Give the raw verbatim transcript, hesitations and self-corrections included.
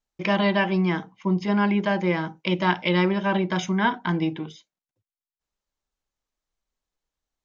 Elkar-eragina, funtzionalitatea eta erabilgarritasuna handituz.